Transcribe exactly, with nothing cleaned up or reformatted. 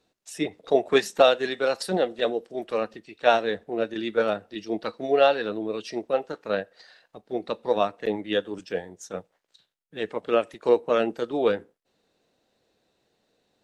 Sì, con questa deliberazione andiamo appunto a ratificare una delibera di giunta comunale, la numero cinquantatré, appunto approvata in via d'urgenza. È proprio l'articolo quarantadue